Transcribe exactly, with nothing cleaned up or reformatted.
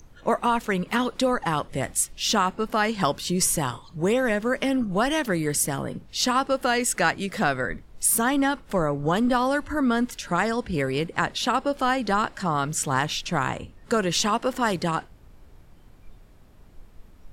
or offering outdoor outfits, Shopify helps you sell. Wherever and whatever you're selling, Shopify's got you covered. Sign up for a one dollar per month trial period at shopify.com slash try. Go to Shopify.